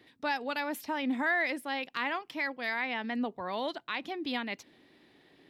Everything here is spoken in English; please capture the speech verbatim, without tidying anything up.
But what I was telling her is like, I don't care where I am in the world. I can be on a t-